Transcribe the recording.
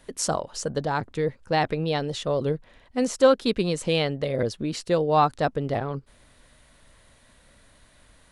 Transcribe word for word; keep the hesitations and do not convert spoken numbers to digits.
"It's so," said the doctor, clapping me on the shoulder, and still keeping his hand there as we still walked up and down.